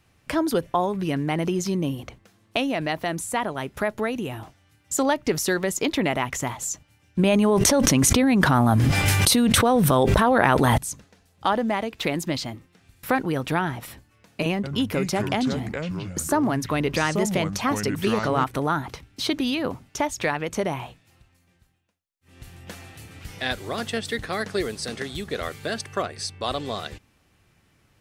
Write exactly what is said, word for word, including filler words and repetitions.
Comes with all the amenities you need. A M F M satellite prep radio, selective service internet access, manual tilting steering column, two twelve volt power outlets, automatic transmission, front-wheel drive, and An Ecotec, Ecotec engine. engine. Someone's going to drive Someone's this fantastic vehicle off the lot. Should be you. Test drive it today. At Rochester Car Clearance Center, you get our best price, bottom line.